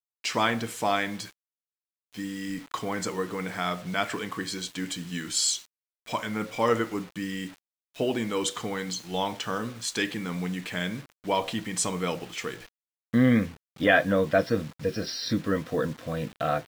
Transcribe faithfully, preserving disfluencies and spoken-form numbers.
trying to find the coins that were going to have natural increases due to use. And then part of it would be holding those coins long term, staking them when you can, while keeping some available to trade. Mm, yeah, no, that's a that's a super important point. Uh,